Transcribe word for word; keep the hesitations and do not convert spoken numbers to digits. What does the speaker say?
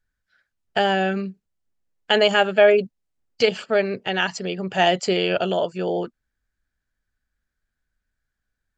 Um, and they have a very different anatomy compared to a lot of your